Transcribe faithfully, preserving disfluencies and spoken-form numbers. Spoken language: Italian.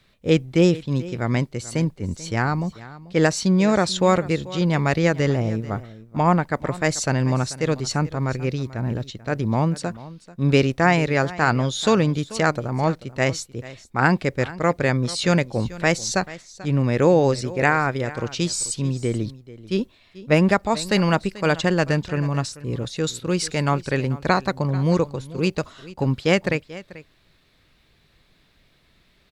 e definitivamente sentenziamo che la signora Suor Virginia Maria de Leyva, monaca professa nel monastero di Santa Margherita nella città di Monza, in verità e in realtà non solo indiziata da molti testi, ma anche per propria ammissione confessa di numerosi, gravi, atrocissimi delitti, venga posta in una piccola cella dentro il monastero, si ostruisca inoltre l'entrata con un muro costruito con pietre